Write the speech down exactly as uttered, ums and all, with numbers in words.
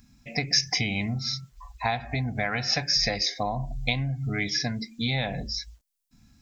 Athletics teams have been very successful in recent years.